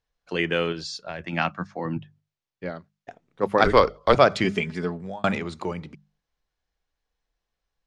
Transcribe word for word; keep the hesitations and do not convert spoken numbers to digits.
Kaleidos, uh, I think, outperformed. Yeah. yeah. Go for it. I thought, I thought two things. Either one, it was going to be